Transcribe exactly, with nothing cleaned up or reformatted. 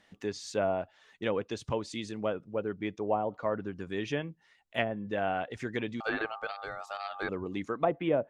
this, uh, you know, at this postseason, whether, whether it be at the wild card or the division. And uh, if you're going to do the reliever, it might be a